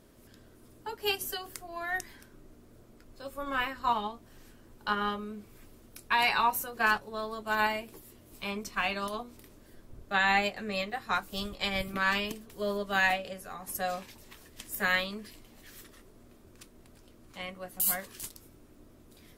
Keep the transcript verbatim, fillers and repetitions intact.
Okay, so for so for my haul, um, I also got Lullaby and Title by Amanda Hawking, and my Lullaby is also signed and with a heart.